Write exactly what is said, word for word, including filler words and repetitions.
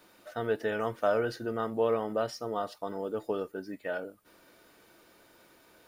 وقتم به تهران فرا رسید و من بار آن بستم و از خانواده خداحافظی کردم.